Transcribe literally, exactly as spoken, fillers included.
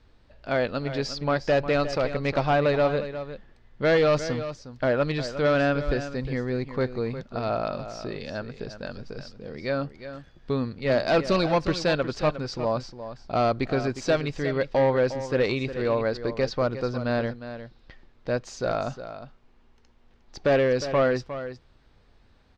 Alright, let me just mark that down so I can make a highlight of it. Very awesome. Alright, let me just throw an amethyst in here really quickly. Uh, let's see, amethyst, amethyst. There we go. Boom. Yeah, it's only one percent of a toughness loss uh, because it's seventy-three all res instead of eighty-three all res. But guess what? It doesn't matter. That's uh, it's better as far as